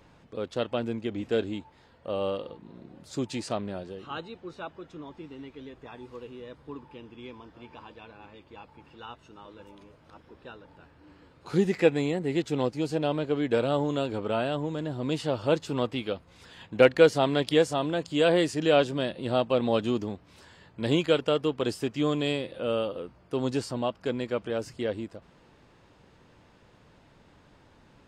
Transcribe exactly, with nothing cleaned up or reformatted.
चार पाँच दिन के भीतर ही आ, सूची सामने आ जाएगी। हाजीपुर से आपको चुनौती देने के लिए तैयारी हो रही है। पूर्व केंद्रीय मंत्री कहा जा रहा है कि आपके खिलाफ चुनाव लड़ेंगे, आपको क्या लगता है? कोई दिक्कत नहीं है। देखिए, चुनौतियों से ना मैं कभी डरा हूं ना घबराया हूं। मैंने हमेशा हर चुनौती का डट कर सामना किया सामना किया है इसीलिए आज मैं यहाँ पर मौजूद हूँ। नहीं करता तो परिस्थितियों ने तो मुझे समाप्त करने का प्रयास किया ही था।